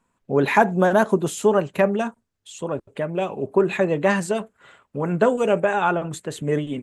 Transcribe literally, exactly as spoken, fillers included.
ولحد ما ناخد الصورة الكاملة الصورة الكاملة وكل حاجة جاهزة، وندور بقى على مستثمرين